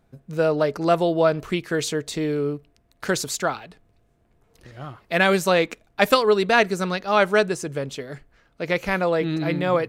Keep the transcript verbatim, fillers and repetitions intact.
the like level one precursor to Curse of Strahd. Yeah. And I was like, I felt really bad because I'm like, oh, I've read this adventure. Like I kind of like, mm. I know it